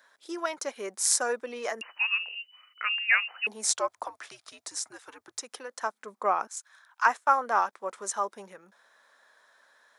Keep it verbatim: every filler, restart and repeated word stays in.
He went ahead soberly and when he stopped completely to sniff at a particular tuft of grass, I found out what was helping him.